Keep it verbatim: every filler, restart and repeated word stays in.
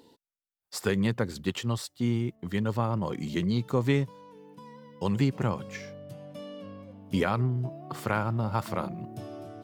Stejně tak s vděčností věnováno Jeníkovi, on ví proč. Jan Frán Hafran.